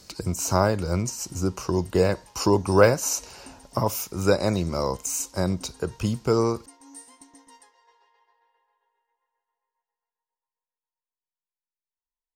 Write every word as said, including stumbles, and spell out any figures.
in silence the prog- progress of the animals, and uh, people